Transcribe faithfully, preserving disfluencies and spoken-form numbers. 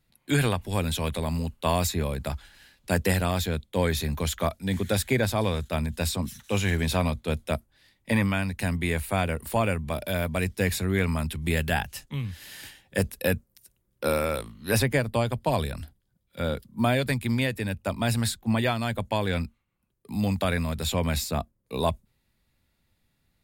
yhdellä puhelinsoitolla muuttaa asioita tai tehdä asioita toisin, koska niin kuin tässä kirjassa aloitetaan, niin tässä on tosi hyvin sanottu, että any man can be a father, father but, uh, but it takes a real man to be a dad. Mm. Et, et, uh, ja se kertoo aika paljon. Uh, mä jotenkin mietin, että mä esimerkiksi kun mä jaan aika paljon mun tarinoita somessa lap,